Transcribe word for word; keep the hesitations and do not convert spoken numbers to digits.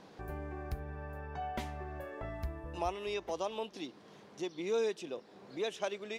মাননীয় প্রধানমন্ত্রী যে বিয়ে হয়েছিল, বিয়ের শাড়িগুলি